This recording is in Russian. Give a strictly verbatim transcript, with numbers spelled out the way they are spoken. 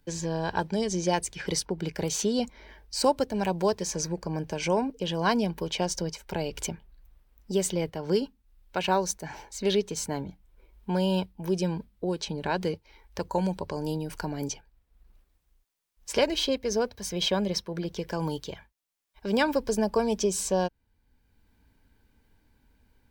из одной из азиатских республик России с опытом работы со звукомонтажом и желанием поучаствовать в проекте. Если это вы, пожалуйста, свяжитесь с нами. Мы будем очень рады такому пополнению в команде. Следующий эпизод посвящен Республике Калмыкия. В нем вы познакомитесь с